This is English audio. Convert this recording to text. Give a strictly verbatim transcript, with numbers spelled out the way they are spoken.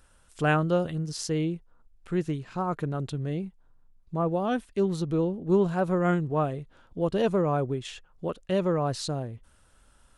Flounder in the sea, prithee hearken unto me. My wife Ilsebil will have her own way, whatever I wish, whatever I say.